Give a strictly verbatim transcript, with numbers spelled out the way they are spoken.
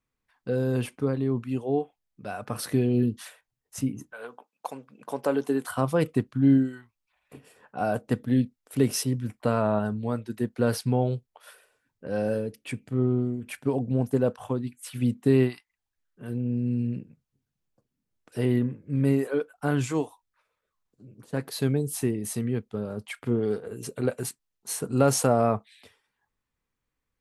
Heu, je peux aller au bureau, bah, parce que si, heu, quand quand tu as le télétravail, tu es plus, ah, tu es plus flexible, tu as moins de déplacements, heu, tu peux tu peux augmenter la productivité, hem et mais, heu, un jour, chaque semaine, c'est c'est mieux, bah, tu peux, heu, là là ça